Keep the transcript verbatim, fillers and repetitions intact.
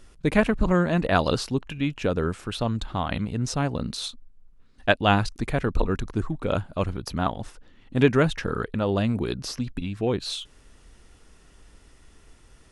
The caterpillar and Alice looked at each other for some time in silence. At last the caterpillar took the hookah out of its mouth, and addressed her in a languid, sleepy voice.